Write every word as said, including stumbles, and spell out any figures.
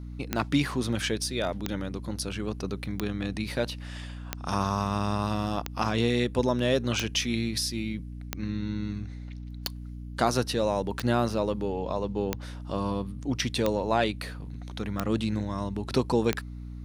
na pýchu sme všetci a budeme do konca života, dokým budeme dýchať. A, a je podľa mňa jedno, že či si mm, kazateľ alebo kňaz alebo, alebo uh, učiteľ, laik, ktorý má rodinu alebo ktokoľvek